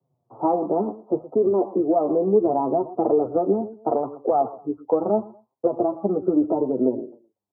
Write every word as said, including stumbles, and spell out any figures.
Fauna s'estima igualment moderada per les zones per les quals discorre la traça majoritàriament.